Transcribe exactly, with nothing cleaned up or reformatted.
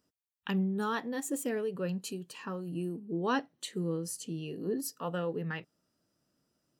I'm not necessarily going to tell you what tools to use, although we might